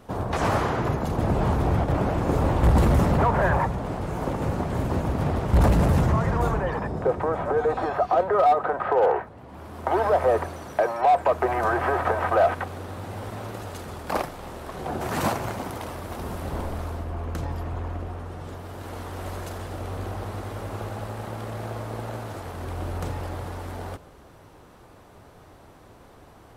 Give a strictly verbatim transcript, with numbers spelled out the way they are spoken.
The first village is under our control. Move ahead and mop up any resistance left.